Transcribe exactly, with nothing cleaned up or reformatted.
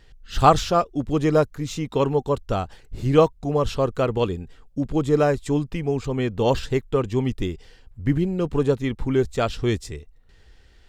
শার্শা উপজেলা কৃষি কর্মকর্তা হীরক কুমার সরকার বলেন, উপজেলায় চলতি মৌসুমে দশ হেক্টর জমিতে বিভিন্ন প্রজাতির ফুলের চাষ হয়েছে